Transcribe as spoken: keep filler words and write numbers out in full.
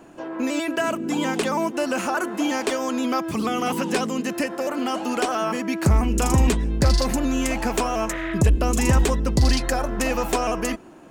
नी डरदियां क्यों दिल हरदियां क्यों नी मैं फुलाना सजा दूं जिथे तुरना तुरा बेबी calm down कतों हुन्नी ए खफा जट्टां दे आ पुत्त पूरी कर दे वफा।